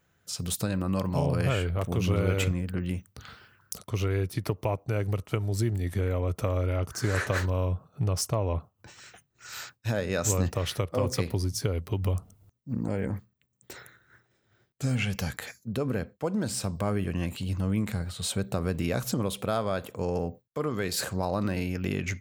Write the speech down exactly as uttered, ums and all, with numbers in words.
sa dostanem na normál, oh, vieš, hej, akože, väčšiny ľudí. Akože je ti to platné jak mŕtvemu zimník, hej, ale tá reakcia tam nastala. Hej, jasne. Len tá štartovacia okay. pozícia je blbá. No jo. Takže tak. Dobre, poďme sa baviť o nejakých novinkách zo sveta vedy. Ja chcem rozprávať o prvej schválenej liečbe